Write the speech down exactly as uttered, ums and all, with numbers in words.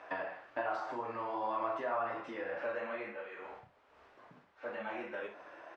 era sponno a Mattia Vanettiere. Frate, ma che davvero? Frate, ma che davvero?